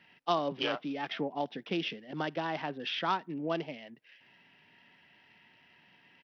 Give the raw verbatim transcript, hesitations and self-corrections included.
of yeah. like the actual altercation. And my guy has a shot in one hand